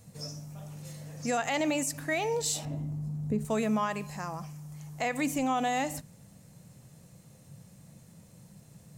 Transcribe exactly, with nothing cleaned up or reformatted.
Your enemies cringe before your mighty power. Everything on earth